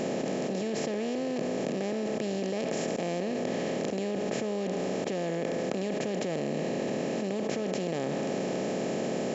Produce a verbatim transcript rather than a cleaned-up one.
Eucerin, Mempilex, and Neutrogena.